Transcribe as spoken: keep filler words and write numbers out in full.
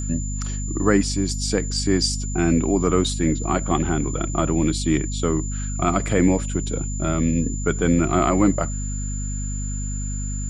racist, sexist, and all of those things. I can't handle that. I don't want to see it. So I came off Twitter, um, but then I, I went back.